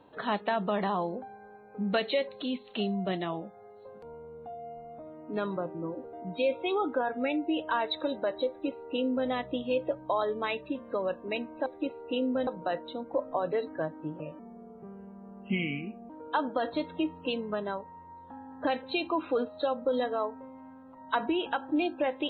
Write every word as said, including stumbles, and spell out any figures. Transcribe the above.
खाता बढ़ाओ, बचत की स्कीम बनाओ। नंबर नौ, जैसे वो गवर्नमेंट भी आजकल बचत की स्कीम बनाती है तो ऑलमाइटी गवर्नमेंट सबकी स्कीम बना बच्चों को ऑर्डर करती है कि अब बचत की स्कीम बनाओ, खर्चे को फुल स्टॉप लगाओ। अभी अपने प्रति